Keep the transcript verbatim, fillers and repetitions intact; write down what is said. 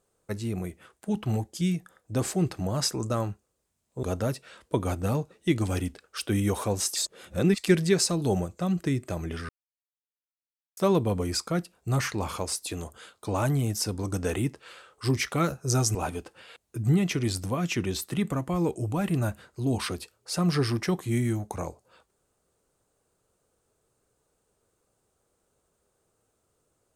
необходимый пуд муки, да фунт масла дам. Гадать погадал и говорит, что ее холстец на кирде солома там-то и там лежит. Стала баба искать, нашла холстину, кланяется, благодарит, жучка зазлавит. Дня через два, через три пропала у барина лошадь, сам же жучок ее украл.